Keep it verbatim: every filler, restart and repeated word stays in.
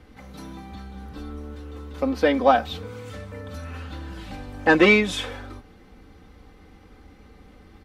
from the same glass. And these